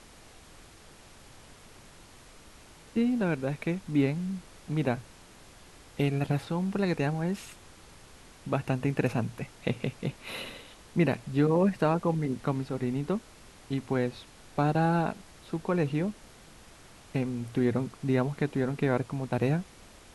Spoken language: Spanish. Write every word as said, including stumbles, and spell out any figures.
Sí, la verdad es que bien. Mira, eh, la razón por la que te amo es bastante interesante. Jejeje. Mira, yo estaba con mi, con mi sobrinito y pues para su colegio em, tuvieron, digamos que tuvieron que llevar como tarea